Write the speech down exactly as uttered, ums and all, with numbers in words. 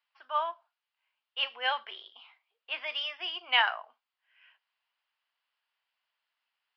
It will be. Is it easy? No.